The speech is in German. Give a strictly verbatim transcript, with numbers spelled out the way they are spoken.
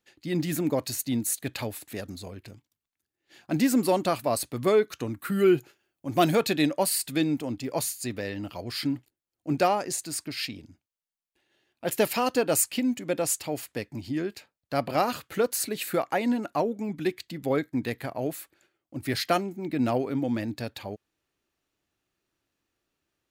die in diesem Gottesdienst getauft werden sollte. An diesem Sonntag war es bewölkt und kühl, und man hörte den Ostwind und die Ostseewellen rauschen, und da ist es geschehen. Als der Vater das Kind über das Taufbecken hielt, da brach plötzlich für einen Augenblick die Wolkendecke auf, und wir standen genau im Moment der Taufe.